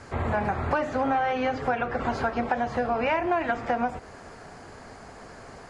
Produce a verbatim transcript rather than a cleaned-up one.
No, no, pues uno de ellos fue lo que pasó aquí en Palacio de Gobierno y los temas